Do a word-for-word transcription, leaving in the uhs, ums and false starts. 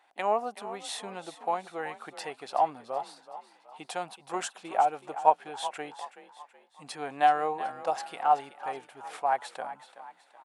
In order to reach sooner the point where he could take his omnibus, he turned brusquely out of the popular street into a narrow and dusky alley paved with flagstones.